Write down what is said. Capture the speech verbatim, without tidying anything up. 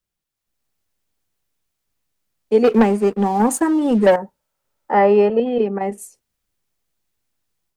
Ele, mas ele, nossa, amiga, aí ele, mas